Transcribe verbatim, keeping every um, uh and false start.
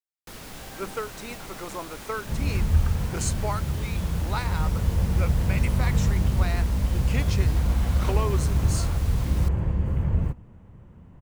the thirteenth because on the thirteenth, the Sparkly lab, the manufacturing plant, the kitchen closes.